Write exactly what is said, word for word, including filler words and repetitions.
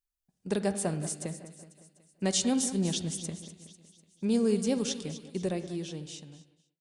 Драгоценности. Начнем с внешности. Милые девушки и дорогие женщины.